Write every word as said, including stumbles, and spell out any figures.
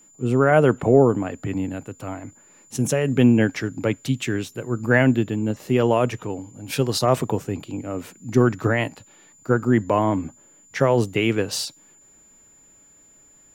was rather poor in my opinion at the time, since I had been nurtured by teachers that were grounded in the theological and philosophical thinking of George Grant, Gregory Baum, Charles Davis.